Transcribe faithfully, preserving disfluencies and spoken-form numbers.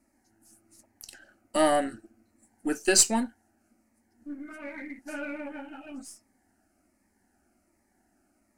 Um, with this one,